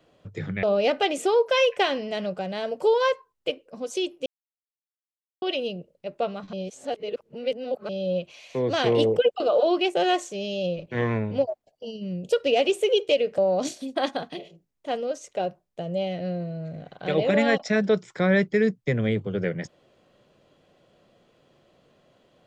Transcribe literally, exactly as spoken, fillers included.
っていうね。そうやっぱり爽快感なのかな。もうこうあってほしいって通りにやっぱまあされてるのに、まあ一個一個が大げさだし、うん、もう、うん、ちょっとやりすぎてるか楽しかったね。うん、あれはお金がちゃんと使われてるっていうのがいいことだよね。